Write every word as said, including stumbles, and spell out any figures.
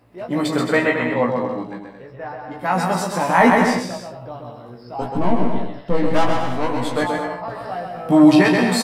Имаш търпение към хората около теб. И казва, старайте се. Отново, той дава отговорност. Положете му